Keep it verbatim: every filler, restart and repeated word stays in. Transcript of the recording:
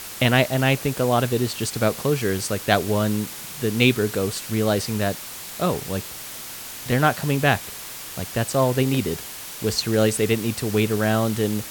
And I and I think a lot of it is just about closure. Is like that one, the neighbor ghost realizing that, oh, like, they're not coming back. Like, that's all they needed, was to realize they didn't need to wait around and